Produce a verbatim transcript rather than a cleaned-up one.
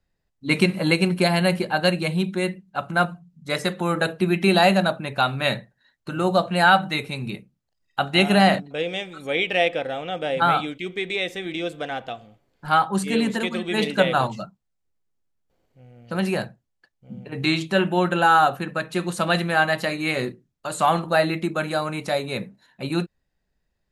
लेकिन लेकिन क्या है ना कि अगर यहीं पे अपना जैसे प्रोडक्टिविटी लाएगा ना अपने काम में, तो लोग अपने आप देखेंगे। अब देख रहे हाँ हैं। भाई, मैं वही ट्राई कर रहा हूँ ना भाई, मैं हाँ यूट्यूब पे भी ऐसे वीडियोस बनाता हूँ हाँ, उसके कि लिए तेरे उसके को थ्रू भी इन्वेस्ट मिल जाए करना कुछ। होगा। समझ हम्म। गया। हम्म। डिजिटल बोर्ड ला, फिर बच्चे को समझ में आना चाहिए, और साउंड क्वालिटी बढ़िया होनी चाहिए।